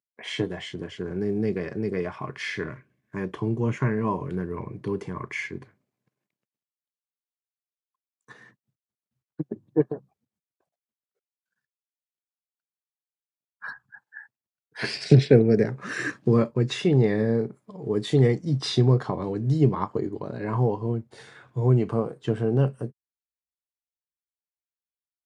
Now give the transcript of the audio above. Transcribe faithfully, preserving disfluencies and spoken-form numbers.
是的，是的，是的，那那个那个也好吃，还有铜锅涮肉那种都挺好吃的。受不了。我我去年我去年一期末考完，我立马回国了。然后我和我我和我女朋友就是那